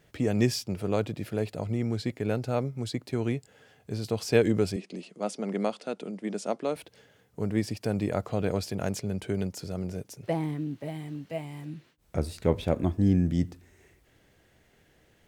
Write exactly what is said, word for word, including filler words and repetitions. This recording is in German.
Pianisten, für Leute, die vielleicht auch nie Musik gelernt haben, Musiktheorie, ist es doch sehr übersichtlich, was man gemacht hat und wie das abläuft und wie sich dann die Akkorde aus den einzelnen Tönen zusammensetzen. Bam, bam, bam. Also ich glaube, ich habe noch nie einen Beat